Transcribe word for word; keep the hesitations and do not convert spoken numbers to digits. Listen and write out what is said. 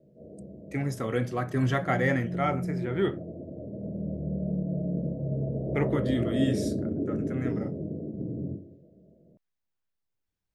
Tem um restaurante lá que tem um jacaré na entrada, não sei se você já viu. Crocodilo, isso, cara. Tô tentando lembrar.